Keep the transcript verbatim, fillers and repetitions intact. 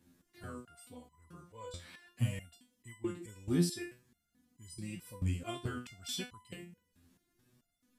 character flaw, whatever it was, and it would elicit this need from the other to reciprocate.